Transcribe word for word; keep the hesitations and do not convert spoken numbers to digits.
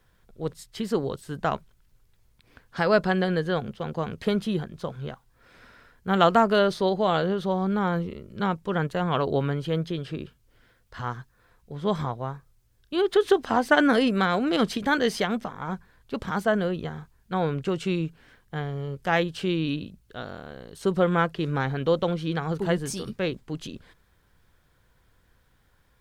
我其实我知道海外攀登的这种状况，天气很重要。那老大哥说话了，就说那那不然这样好了，我们先进去爬。我说好啊，因为就是爬山而已嘛，我没有其他的想法啊，就爬山而已啊。那我们就去。嗯，该去呃 supermarket 买很多东西，然后开始准备补给。